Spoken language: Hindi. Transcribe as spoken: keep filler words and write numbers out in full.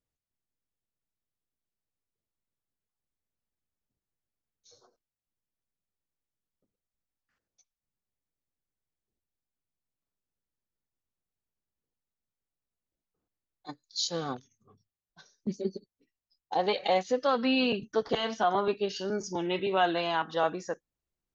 अच्छा। अरे ऐसे तो अभी तो खैर समर वेकेशंस होने भी वाले हैं, आप जा भी सकते